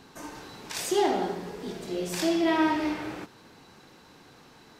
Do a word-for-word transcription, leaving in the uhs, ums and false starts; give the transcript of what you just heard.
Села и третья грана.